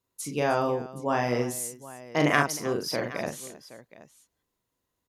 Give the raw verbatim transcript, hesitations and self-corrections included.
S E O was an absolute circus.